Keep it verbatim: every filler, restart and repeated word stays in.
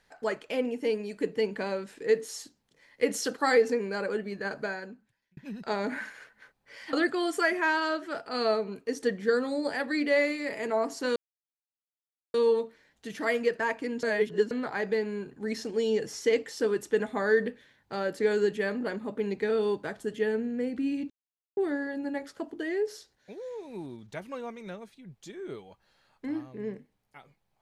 like anything you could think of. It's it's surprising that it would be that bad. uh, other goals I have um, is to journal every day, and also to try and get back into the gym. I've been recently sick, so it's been hard uh, to go to the gym, but I'm hoping to go back to the gym maybe or in the next couple days. Ooh, definitely let me know if you do. Mm-hmm. Um,